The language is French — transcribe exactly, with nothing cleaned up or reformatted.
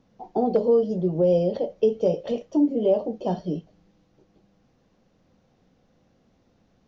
Android Wear était rectangulaire ou carré.